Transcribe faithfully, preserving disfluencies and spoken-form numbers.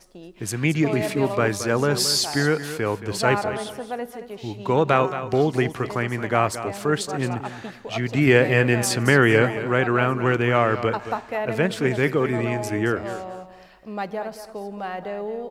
is immediately fueled by zealous, Spirit-filled disciples who go about boldly proclaiming the gospel, first in Judea and in Samaria, right around where they are, but eventually they go to the ends of the earth.